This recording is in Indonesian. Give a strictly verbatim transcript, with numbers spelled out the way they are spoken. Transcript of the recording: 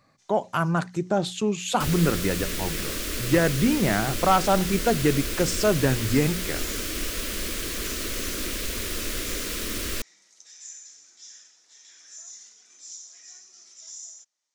kok anak kita susah bener diajak ngobrol. Jadinya perasaan kita jadi kesel dan jengkel.